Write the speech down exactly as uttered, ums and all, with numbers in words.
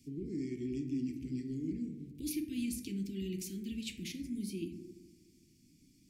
О другой религии никто не говорил. После поездки Анатолий Александрович пошел в музей.